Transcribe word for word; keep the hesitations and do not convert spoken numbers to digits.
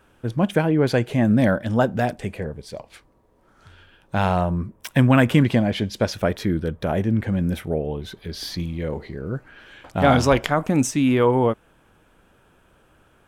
as much value as I can there and let that take care of itself. Um, and when I came to Ken, I should specify too that I didn't come in this role as, as C E O here. Yeah, uh, I was like, how can C E O